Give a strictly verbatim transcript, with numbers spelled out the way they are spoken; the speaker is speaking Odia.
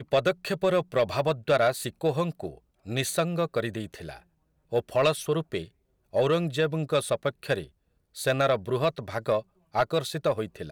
ଏ ପଦକ୍ଷେପର ପ୍ରଭାବ ଦ୍ୱାରା ଶିକୋହଙ୍କୁ ନିଃସଙ୍ଗ କରିଦେଇଥିଲା ଓ ଫଳସ୍ୱରୂପେ ଔରଙ୍ଗଜେବଙ୍କ ସପକ୍ଷରେ ସେନାର ବୃହତ୍ ଭାଗ ଆକର୍ଷିତ ହୋଇଥିଲା ।